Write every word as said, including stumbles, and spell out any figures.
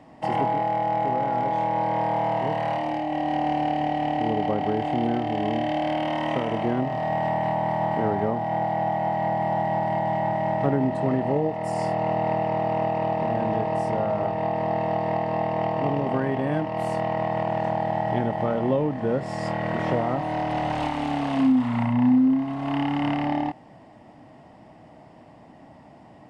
This is the garage. Oh. A little vibration there. Hold on. Try it again. There we go. one hundred twenty volts. And it's uh, a little over eight amps. And if I load this, the shaft,